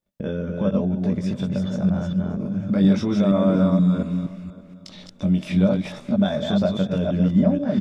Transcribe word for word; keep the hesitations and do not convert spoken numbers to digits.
Eh, quoi d'autre? Qu'est-ce qui fait un personnage? Ben, il a joué dans, euh, dans Miculac. Ah ben, ça, ça a fait deux millions.